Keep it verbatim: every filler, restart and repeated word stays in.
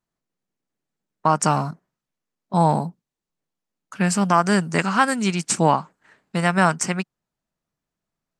맞아. 어. 그래서 나는 내가 하는 일이 좋아. 왜냐면 재밌,